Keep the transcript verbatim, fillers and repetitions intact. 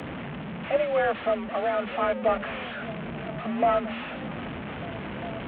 anywhere from around five bucks a month